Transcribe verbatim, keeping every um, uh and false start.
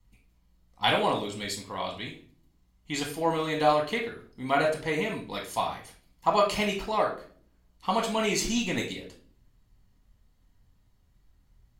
I don't want to lose Mason Crosby. He's a four million dollars kicker. We might have to pay him like five. How about Kenny Clark? How much money is he going to get?